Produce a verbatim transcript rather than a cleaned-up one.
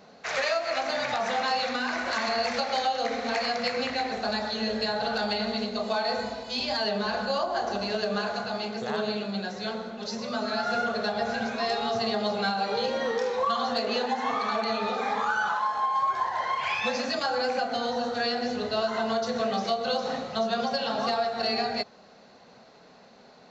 Creo que no se me pasó a nadie más. Agradezco a todos los áreas técnicas que están aquí del teatro también, Benito Juárez, y a De Marco, al sonido de Marco también que estuvo en la iluminación. Muchísimas gracias, porque también sin ustedes no seríamos nada aquí. No nos veríamos porque no habría luz. Muchísimas gracias a todos, espero hayan disfrutado esta noche con nosotros. Nos vemos en la onceava entrega. Que